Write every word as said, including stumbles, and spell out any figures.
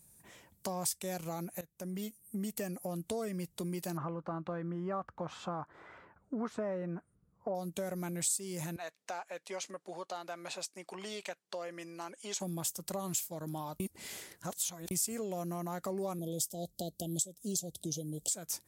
taas kerran, että mi, miten on toimittu, miten halutaan toimia jatkossa. Usein olen törmännyt siihen, että, että jos me puhutaan tämmöisestä niin kuin liiketoiminnan isommasta transformaatiosta, niin silloin on aika luonnollista ottaa tämmöiset isot kysymykset